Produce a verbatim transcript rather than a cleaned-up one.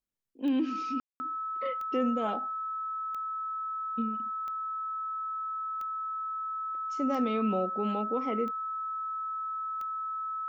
嗯，真的，嗯，现在没有蘑菇，蘑菇还得